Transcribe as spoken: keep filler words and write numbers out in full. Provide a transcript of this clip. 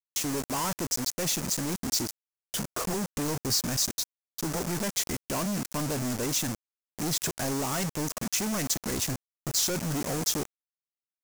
with markets and specialist agencies to co-build this message. So what we've actually done in front-end innovation is to align both consumer integration, but certainly also